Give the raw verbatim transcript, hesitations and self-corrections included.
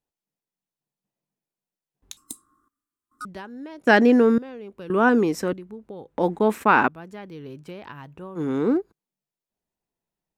Ìdá mẹ́ta nínú mẹ́rin pẹ̀lú àmì ìsọdipúpọ̀ ọgọ́fà àbájáde rẹ̀ jẹ́ àádọ́rùn-ún.